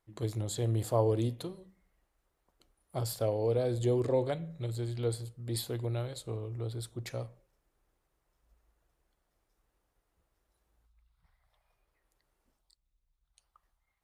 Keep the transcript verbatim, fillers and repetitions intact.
Pues no sé, mi favorito hasta ahora es Joe Rogan. No sé si lo has visto alguna vez o lo has escuchado.